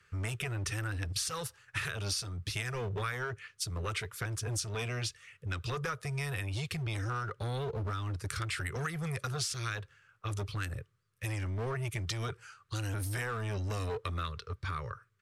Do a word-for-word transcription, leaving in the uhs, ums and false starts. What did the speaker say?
make an antenna himself out of some piano wire, some electric fence insulators, and then plug that thing in, and he can be heard all around the country or even the other side of the planet. And even more, he can do it on a very low amount of power.